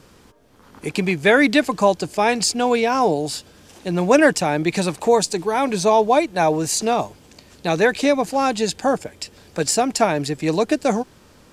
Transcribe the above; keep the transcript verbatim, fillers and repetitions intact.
It can be very difficult to find snowy owls in the wintertime because, of course, the ground is all white now with snow. Now, their camouflage is perfect, but sometimes if you look at the